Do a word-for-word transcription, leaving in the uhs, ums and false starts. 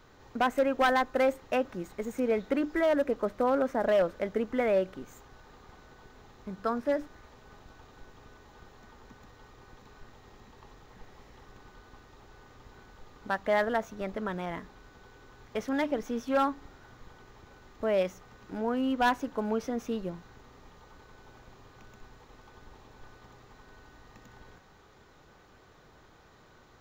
va a ser igual a tres equis, es decir, el triple de lo que costó los arreos, el triple de X. Entonces, va a quedar de la siguiente manera. Es un ejercicio, pues, muy básico, muy sencillo.